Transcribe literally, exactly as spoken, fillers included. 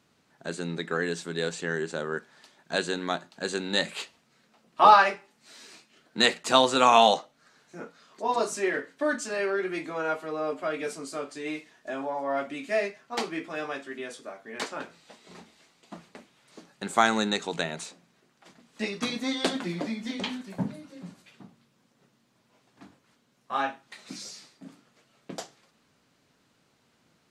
as in the greatest video series ever, as in my, as in Nick. Hi! Nick tells it all! Well, let's see here. For today, we're going to be going out for a little, probably get some stuff to eat, and while we're at B K, I'm going to be playing on my three D S with Ocarina of Time. And finally, Nick will dance. Hi.